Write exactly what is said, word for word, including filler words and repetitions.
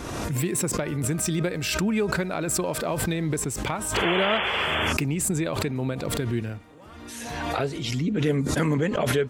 Wie ist das bei Ihnen? Sind Sie lieber im Studio, können alles so oft aufnehmen, bis es passt, oder genießen Sie auch den Moment auf der Bühne? Also ich liebe den Moment auf der